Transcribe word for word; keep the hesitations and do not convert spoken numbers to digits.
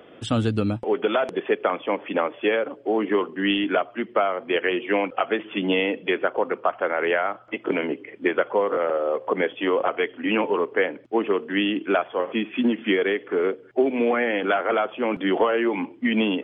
changer demain? Au-delà de ces tensions financières, aujourd'hui, la plupart des régions avaient signé des accords de partenariat économique, des accords euh, commerciaux avec l'Union européenne. Aujourd'hui, la sortie signifierait que au moins la relation du Royaume-Uni